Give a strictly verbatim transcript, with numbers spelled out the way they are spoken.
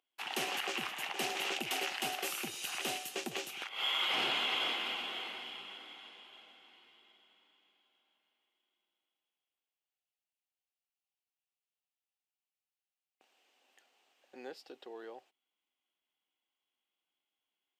In this tutorial,